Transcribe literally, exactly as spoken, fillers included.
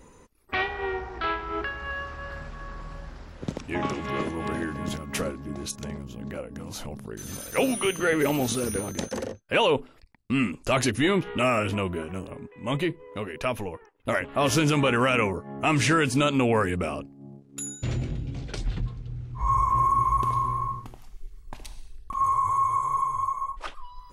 You go over here because I'm trying to do this thing. So I gotta go. So freaking. Oh, good gravy. Almost said it. Okay. Hello. Hmm. Toxic fumes? No, it's no good. No, no. Monkey? Okay, top floor. All right. I'll send somebody right over. I'm sure it's nothing to worry about.